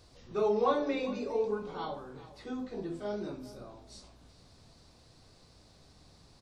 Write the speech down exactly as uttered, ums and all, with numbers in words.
Though one may be overpowered, two can defend themselves.